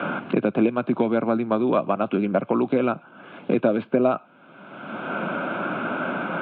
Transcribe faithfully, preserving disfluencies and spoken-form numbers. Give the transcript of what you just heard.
eta telematikoa behar baldin badua banatu egin beharko lukeela, eta bestela